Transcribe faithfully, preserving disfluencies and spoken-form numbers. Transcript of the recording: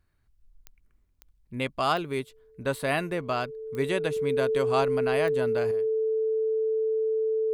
ਨੇਪਾਲ ਵਿੱਚ ਦਸੈਨ ਦੇ ਬਾਅਦ ਵਿਜੈਦਸ਼ਮੀ ਦਾ ਤਿਉਹਾਰ ਮਨਾਇਆ ਜਾਂਦਾ ਹੈ।